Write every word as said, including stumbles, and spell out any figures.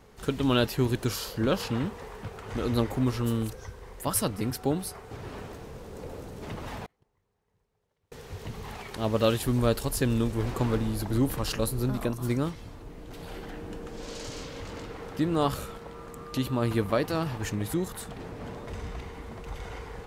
Könnte man ja theoretisch löschen. Mit unserem komischen Wasserdingsbums. Aber dadurch würden wir ja trotzdem nirgendwo hinkommen, weil die sowieso verschlossen sind, die ganzen Dinger. Demnach gehe ich mal hier weiter. Habe ich schon durchsucht.